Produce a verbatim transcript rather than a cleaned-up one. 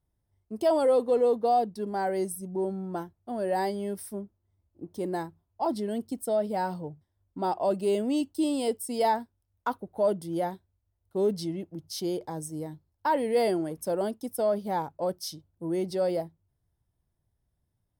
nke nwere ogologo ọdụ mara ezigbo mma. O nwere anyaụfụ nke na ọ jụrụ nkịta ọhịa ahụ ma ọ ga-enwe ike inyetụ ya akụkụ ọdụ ya ka o jiri kpuchie azụ ya. Arịrịọ enwe tọrọ nkịta ọhịa ọchị, o wee jụọ ya,